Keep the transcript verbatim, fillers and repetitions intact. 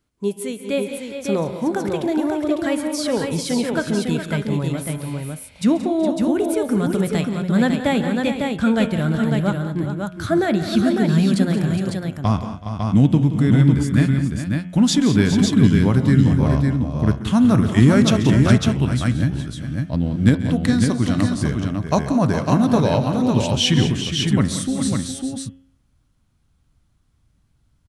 について、その本格的な日本語の解説書を一緒に深く見ていきたいと思います。情報を効率よくまとめたい、学びたいって考えているあなたにはかなり響く内容じゃないかなと。ああ、ノートブック エルエム ですね。この資料で特に言われているのは、これ単なる エーアイ チャットないチャットですよね。あのネット検索じゃなくて、あくまであなたがアップロードした資料、つまりソース。